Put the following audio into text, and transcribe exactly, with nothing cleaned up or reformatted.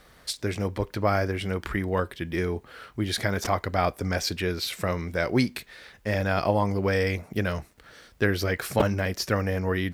There's no book to buy. There's no pre-work to do. We just kind of talk about the messages from that week. And uh, along the way, you know, there's like fun nights thrown in where you